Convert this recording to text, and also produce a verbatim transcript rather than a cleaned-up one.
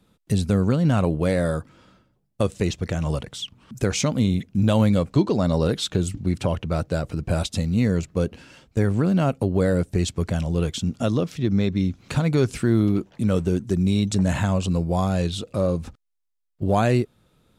is they're really not aware of Facebook analytics. They're certainly knowing of Google Analytics because we've talked about that for the past ten years, but they're really not aware of Facebook Analytics. And I'd love for you to maybe kind of go through, you know, the, the needs and the hows and the whys of why